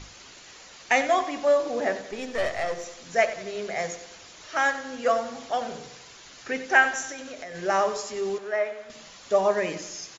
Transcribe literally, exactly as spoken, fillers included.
I know people who have been the exact name as Han Yong Hong, Pritam Singh and Lau Siew Lang Doris.